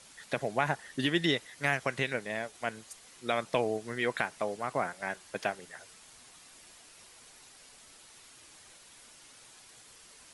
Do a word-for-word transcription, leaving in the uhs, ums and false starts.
แต่ผมว่าดีไม่ดีงานคอนเทนต์แบบนี้มันเราโตมันมีโอกาสโตมากกว่างานประจำอีกนะ